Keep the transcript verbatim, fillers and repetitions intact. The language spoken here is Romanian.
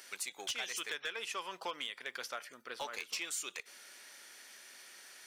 Cu cinci sute de lei și o vând cu o mie. Cred că ăsta ar fi un preț ok, mai rezonat. cinci sute.